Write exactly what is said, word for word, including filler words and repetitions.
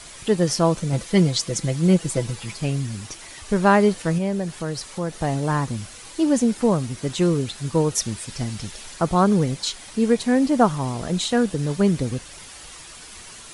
After the Sultan had finished this magnificent entertainment, provided for him and for his court by Aladdin, he was informed that the jewelers and goldsmiths attended, upon which he returned to the hall and showed them the window with